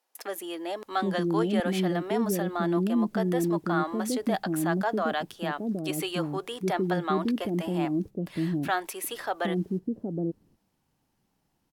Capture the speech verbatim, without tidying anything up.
وزیر نے منگل کو یروشلم میں مسلمانوں کے مقدس مقام مسجد اقصی کا دورہ کیا، جسے یہودی ٹیمپل ماؤنٹ کہتے ہیں۔ فرانسیسی خبر